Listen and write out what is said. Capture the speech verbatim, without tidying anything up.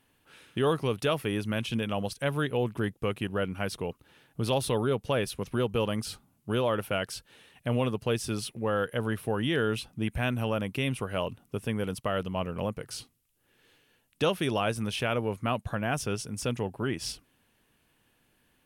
The Oracle of Delphi is mentioned in almost every old Greek book you'd read in high school. It was also a real place with real buildings, real artifacts, and one of the places where every four years the Pan-Hellenic Games were held, the thing that inspired the modern Olympics. Delphi lies in the shadow of Mount Parnassus in central Greece.